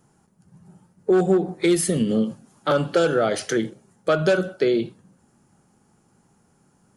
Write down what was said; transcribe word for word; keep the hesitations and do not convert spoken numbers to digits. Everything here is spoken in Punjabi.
ਉਹ ਇਸ ਨੂੰ ਅੰਤਰਰਾਸ਼ਟਰੀ ਪੱਧਰ ਤੇ